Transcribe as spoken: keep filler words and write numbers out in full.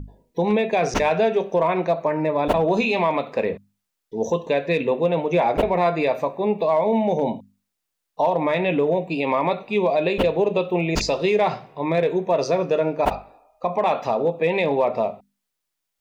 तुम में का ज्यादा जो कुरान का पढ़ने वाला वही इमामत करे। तो वो खुद कहते हैं लोगों ने मुझे आगे बढ़ा दिया, फकुन्त अउम्मुहुम, और मैंने लोगों की इमामत की, व अलैया बुर्दतुन लिसगीरा, और मेरे ऊपर जर्द रंग का कपड़ा था वो पहने हुआ था।